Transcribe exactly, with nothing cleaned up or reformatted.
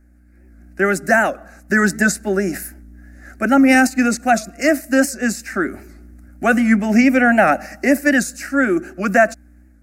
There was doubt. There was disbelief. But let me ask you this question. If this is true, whether you believe it or not, if it is true, would that